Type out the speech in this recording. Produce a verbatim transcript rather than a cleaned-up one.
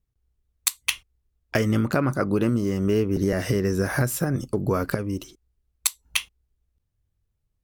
Aine mukama kagura emiyembe ebiri aheereza Hassan ogwa kabiri.